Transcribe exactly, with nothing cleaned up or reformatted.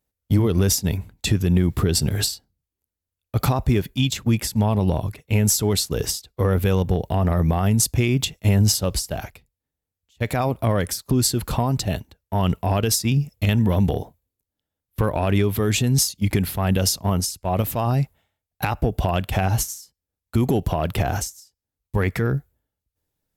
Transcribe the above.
You are listening to The New Prisoners. A copy of each week's monologue and source list are available on our Minds page and Substack. Check out our exclusive content on Odyssey and Rumble. For audio versions, you can find us on Spotify, Apple Podcasts, Google Podcasts, Breaker,